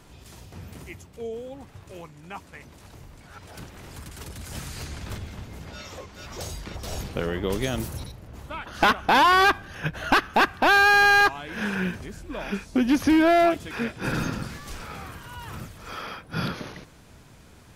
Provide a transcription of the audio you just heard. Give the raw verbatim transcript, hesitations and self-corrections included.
It's all or nothing. There we go again. Did you see that?